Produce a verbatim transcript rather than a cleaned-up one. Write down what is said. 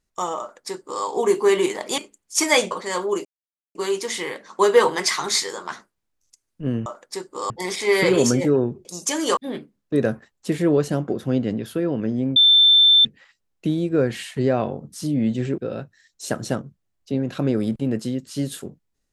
呃这个物理规律的，因为现在有现在物理规律就是违背我们常识的嘛。嗯，这个嗯是所以我们就已经有嗯对的。其实我想补充一点，就所以我们应第一个是要基于就是个想象，就因为他们有一定的基基础。